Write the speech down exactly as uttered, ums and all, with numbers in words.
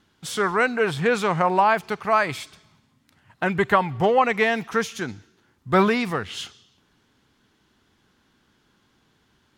surrenders his or her life to Christ and become born-again Christian believers,